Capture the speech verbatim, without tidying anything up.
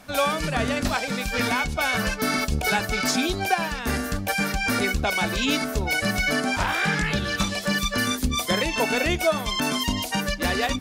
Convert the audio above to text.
El hombre allá en Guajinicuilapa, la tichinda, el tamalito. ¡Ay! ¡Qué rico, qué rico!